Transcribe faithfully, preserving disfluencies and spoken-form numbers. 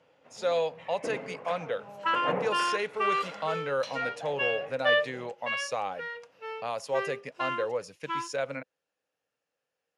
So I'll take the under. I feel safer with the under on the total than I do on a side. Uh, so I'll take the under. What is it, fifty-seven and